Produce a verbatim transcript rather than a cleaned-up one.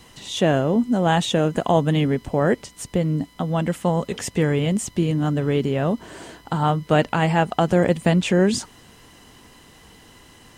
show, the last show of the Albany Report. It's been a wonderful experience being on the radio, uh, but I have other adventures